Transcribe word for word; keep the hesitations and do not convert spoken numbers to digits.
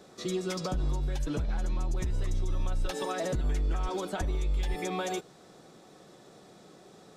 She is about to go back to look out of my way to stay true to myself, so I elevate. No, I won't tidy and get if your money.